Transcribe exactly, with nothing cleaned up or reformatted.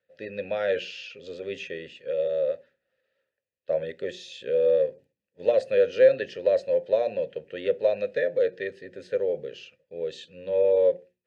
ти не маєш зазвичай е, там якоїсь е, власної адженди чи власного плану, тобто є план на тебе, і ти, і ти це робиш. Ось, но